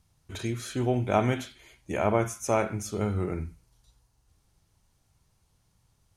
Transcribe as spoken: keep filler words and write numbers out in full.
Betriebsführung damit, die Arbeitszeiten zu erhöhen.